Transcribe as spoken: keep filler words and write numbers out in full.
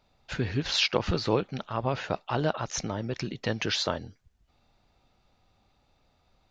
Für Hilfsstoffe sollten aber für alle Arzneimittel identisch sein.